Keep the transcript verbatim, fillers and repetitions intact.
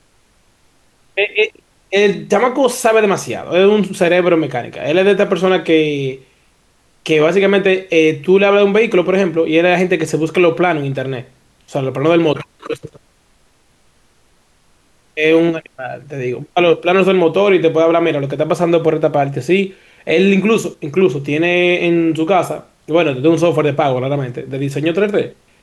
Eh, eh, el chamaco sabe demasiado, es un cerebro en mecánica. Él es de esta persona que, que básicamente eh, tú le hablas de un vehículo, por ejemplo, y él es la gente que se busca los planos en internet. O sea, los planos del motor. Es un animal, te digo. A los planos del motor y te puede hablar, mira, lo que está pasando por esta parte. Sí, él incluso, incluso tiene en su casa, bueno, tiene un software de pago, claramente, de diseño tres D.